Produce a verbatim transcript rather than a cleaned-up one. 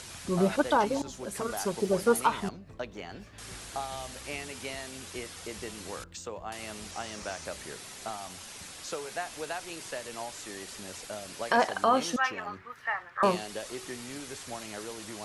وبيحطوا عليهم صلصة كده صوص أحمر. Um, and again, it, it didn't work. So I am I am back up here. Um, so with that with that being said, in all seriousness, um, like I said, my name is Jim, and uh, if you're new this morning, I really do want